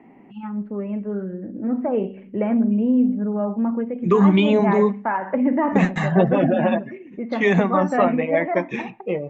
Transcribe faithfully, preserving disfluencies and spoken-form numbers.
Tô indo, não sei, lendo um livro, alguma coisa que vai agregar Dormindo, de fato. Exatamente, eu tô dormindo. Isso é muito tirando a importante. soneca. É.